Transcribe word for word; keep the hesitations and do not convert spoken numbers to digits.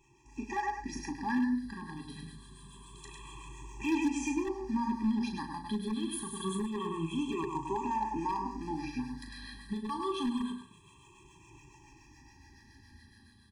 Итак, приступаем к работе. Прежде всего, нам нужно определиться с размерами видео, которое нам нужно. Предположим,